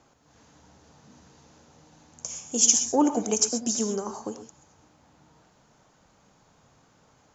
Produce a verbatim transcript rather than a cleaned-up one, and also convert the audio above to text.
я сейчас ольгу блядь убью нахуй